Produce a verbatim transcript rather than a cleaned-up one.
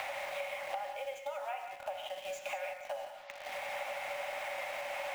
Uh, it is not right to question his character.